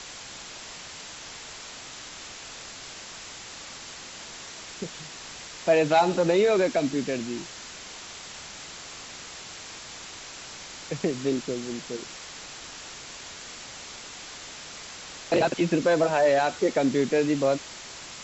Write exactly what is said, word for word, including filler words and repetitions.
परेशान तो नहीं हो गए कंप्यूटर जी? बिल्कुल बिल्कुल। अरे आप तीस रुपए बढ़ाए आपके कंप्यूटर जी बहुत